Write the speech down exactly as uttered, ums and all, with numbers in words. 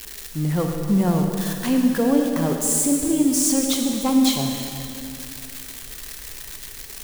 No, no, I am going out simply in search of adventure.